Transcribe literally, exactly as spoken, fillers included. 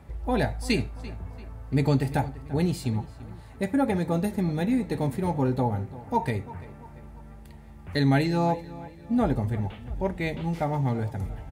Hola, sí. Me contesta. Buenísimo. Espero que me conteste mi marido y te confirmo por el tobogán. Ok. El marido no le confirmó, porque nunca más me habló de esta mina.